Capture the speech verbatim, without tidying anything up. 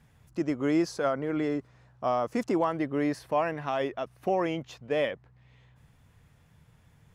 fifty degrees, uh, nearly uh, fifty-one degrees Fahrenheit at four inch depth.